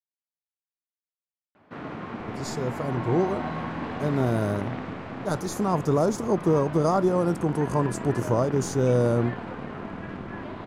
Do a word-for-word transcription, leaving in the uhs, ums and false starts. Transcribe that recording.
Het is uh, fijn om te horen. En uh, ja, het is vanavond te luisteren op de, op de radio en het komt ook gewoon op Spotify. Dus uh,